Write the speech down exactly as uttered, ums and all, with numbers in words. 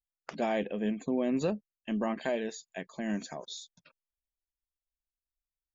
died of influenza and bronchitis at Clarence House.